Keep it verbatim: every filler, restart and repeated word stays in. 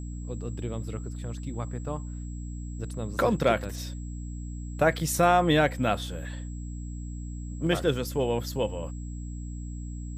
od, odrywam wzrok od książki, łapię to, zaczynam kontrakt. Czytać. Taki sam jak nasze. Myślę, tak. że słowo w słowo.